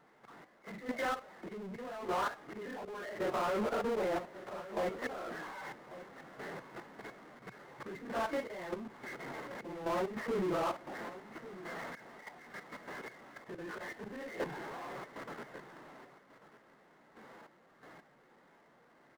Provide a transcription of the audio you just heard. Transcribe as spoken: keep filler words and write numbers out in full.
Isn't up, you will not, you just want at the bottom of the wheel, like so. Push the bucket down, and line the sleeve up to the correct position.